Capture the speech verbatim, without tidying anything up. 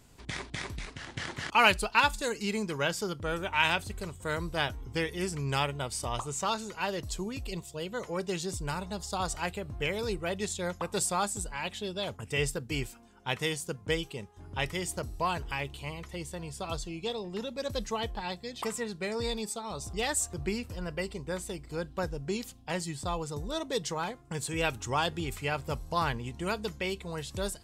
Alright, so after eating the rest of the burger, I have to confirm that there is not enough sauce. The sauce is either too weak in flavor or there's just not enough sauce. I can barely register that the sauce is actually there. I taste the beef. I taste the bacon. I taste the bun. I can't taste any sauce. So you get a little bit of a dry package because there's barely any sauce. Yes, the beef and the bacon does taste good, but the beef, as you saw, was a little bit dry. And so you have dry beef. You have the bun. You do have the bacon, which does